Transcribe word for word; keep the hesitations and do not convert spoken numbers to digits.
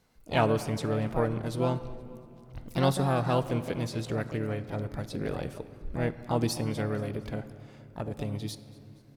all those things are really important as well. And also how health and fitness is directly related to other parts of your life, right? All these things are related to other things. You